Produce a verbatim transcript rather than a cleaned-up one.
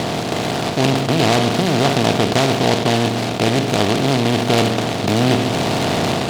Und wir haben viele Sachen auf der Tagesordnung. Da gibt es also innenminister, die